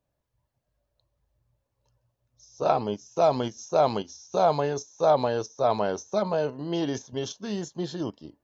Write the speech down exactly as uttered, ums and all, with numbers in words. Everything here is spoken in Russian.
Самый, самый, самый, самая, самая, самая, самая в мире смешные смешилки.